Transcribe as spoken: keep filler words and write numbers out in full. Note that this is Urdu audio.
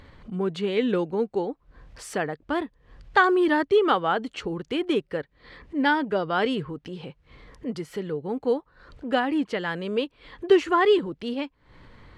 مجھے لوگوں کو سڑک پر تعمیراتی مواد چھوڑتے دیکھ کر ناگواری ہوتی ہے جس سے لوگوں کو گاڑی چلانے میں دشواری ہوتی ہے۔